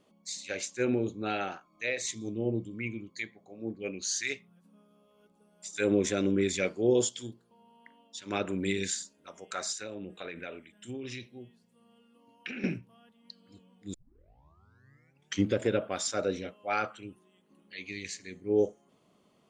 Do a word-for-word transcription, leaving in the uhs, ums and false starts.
Já estamos na décimo nono domingo do tempo comum do ano C. Estamos já no mês de agosto, chamado mês da vocação no calendário litúrgico. Quinta-feira passada, dia quatro, a igreja celebrou